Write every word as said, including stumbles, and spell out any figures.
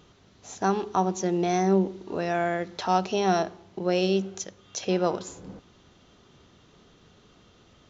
Some of the men were talking at wait tables.